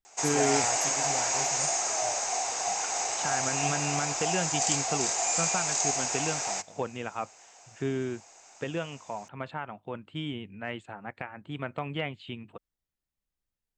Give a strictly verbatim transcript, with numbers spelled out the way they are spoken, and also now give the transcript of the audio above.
คือยาจิตวิทยาด้วยใช่ไหมใช่มันมันมันเป็นเรื่องจริงๆสรุปสั้นๆก็คือมันเป็นเรื่องของคนนี่แหละครับคือเป็นเรื่องของธรรมชาติของคนที่ในสถานการณ์ที่มันต้องแย่งชิงผล